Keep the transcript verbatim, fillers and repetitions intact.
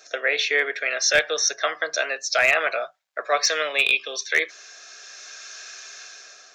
the ratio between a circle's circumference and its diameter approximately equals three